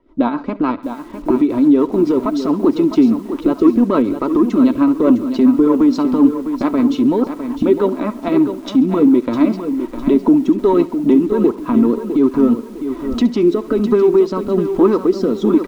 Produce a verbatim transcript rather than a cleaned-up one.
đã khép lại. Quý vị hãy nhớ khung giờ phát sóng của chương trình là tối thứ bảy và tối chủ nhật hàng tuần trên vê o vê Giao thông ép em chín mươi mốt, Mekong ép em chín mươi mê ga héc để cùng chúng tôi đến với một Hà Nội yêu thương. Chương trình do kênh vê o vê Giao thông phối hợp với Sở Du lịch